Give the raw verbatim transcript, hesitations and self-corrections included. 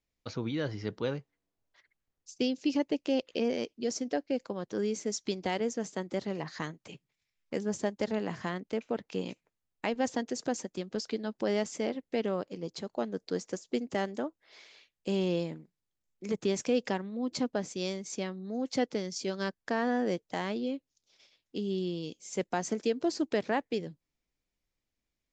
a su vida si se puede. Sí, fíjate que eh, yo siento que como tú dices, pintar es bastante relajante. Es bastante relajante porque hay bastantes pasatiempos que uno puede hacer, pero el hecho cuando tú estás pintando, eh, le tienes que dedicar mucha paciencia, mucha atención a cada detalle y se pasa el tiempo súper rápido.